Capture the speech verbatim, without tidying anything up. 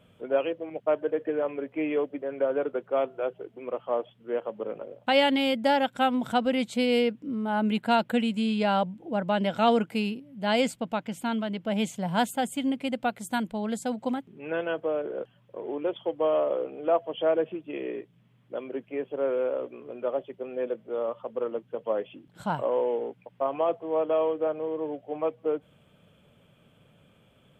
د هغې په مقابله کې د امریکې یو بلین ډالر د کال داسې دومره خاص لویه خبره نه ده. یعنې دا رقم خبرې چې امریکا کړي دي یا ورباندې غور کوي دا هیڅ په پاکستان باندې په هیڅ لحاظ تاثیر نه کوي د پاکستان په ولس او حکومت؟ نه نه په ولس خو به لا خوشحاله شي چې د امریکې سره دغه چې کوم نه لږ خبره لږ صفا شي او مقامات والا او د نور حکومت